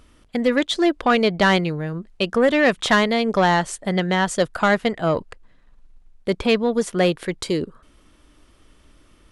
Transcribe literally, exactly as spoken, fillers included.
In the richly appointed dining room, a glitter of china and glass and a mass of carven oak, the table was laid for two.